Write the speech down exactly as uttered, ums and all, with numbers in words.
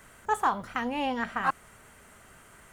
ก็สองครั้งเองอะค่ะ